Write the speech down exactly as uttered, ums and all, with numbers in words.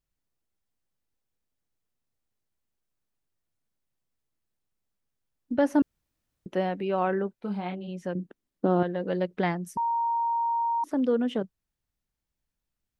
बस हम हैं अभी, और लोग तो है नहीं, सब अलग अलग प्लान्स। हम दोनों चल।